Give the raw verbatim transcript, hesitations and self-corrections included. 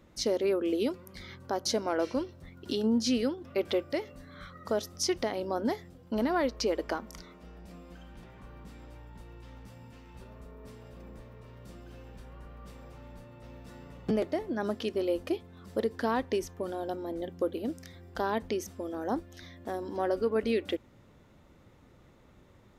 ചെറിയ ഉള്ളിയും പച്ചമുളകും ഇഞ്ചിയും ഇട്ടിട്ട് കുറച്ച് ടൈം ഒന്ന് ഇങ്ങനെ വഴറ്റിയെടുക്കാം. എന്നിട്ട് നമുക്കിതിലേക്ക് ഒരു കാ ടീസ്പൂണോളം മഞ്ഞൾപ്പൊടിയും കാ ടീസ്പൂണോളം മുളക് പൊടിയും ഇട്ടിട്ട്